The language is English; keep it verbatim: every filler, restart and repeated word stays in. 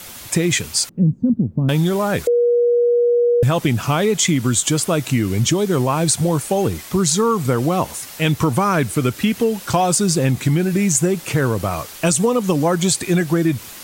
and simplifying your life. Helping high achievers just like you enjoy their lives more fully, preserve their wealth, and provide for the people, causes, and communities they care about. As one of the largest integrated